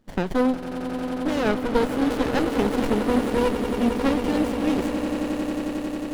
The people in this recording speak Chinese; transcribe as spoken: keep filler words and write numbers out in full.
查出内尔福德斯是安全咨询公司 Intelligence Risk